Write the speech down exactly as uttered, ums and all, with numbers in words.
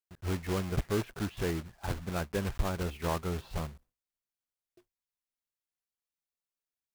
who joined the First Crusade has been identified as Drogo's son.